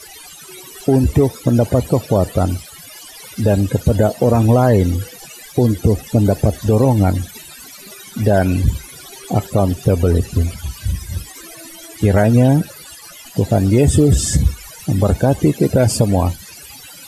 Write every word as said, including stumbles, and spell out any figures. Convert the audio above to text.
untuk mendapat kekuatan, dan kepada orang lain untuk mendapat dorongan dan accountability. Kiranya Tuhan Yesus memberkati kita semua